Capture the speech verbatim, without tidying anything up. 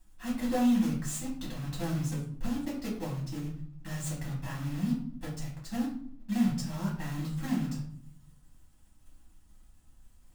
I could only accept it on terms of perfect equality as a companion, protector, mentor, and friend.